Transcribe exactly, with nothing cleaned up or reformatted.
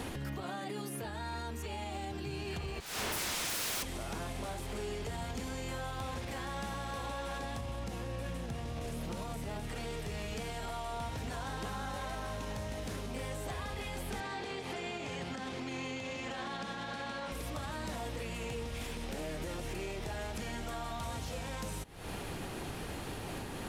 к полюсам земли. От Москвы до Нью-Йорка сквозь открытые окна, где завеса летит над миром. Смотри, это крик одиночества.